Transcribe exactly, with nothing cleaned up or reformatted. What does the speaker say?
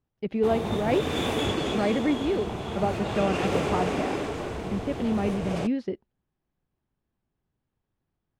If you like to write, write a review about the show on Apple Podcasts, and Tiffany might even use it